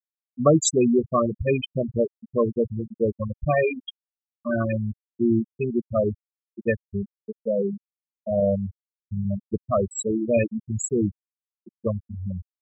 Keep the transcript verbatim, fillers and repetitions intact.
mostly you'll find a page template controls everything that goes on the page, and the single post is everything that goes on um, the post. So there you can see it's gone from here.